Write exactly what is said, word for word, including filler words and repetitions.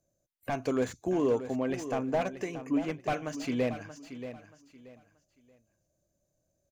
Tanto lo escudo como el estandarte incluyen palmas chilenas.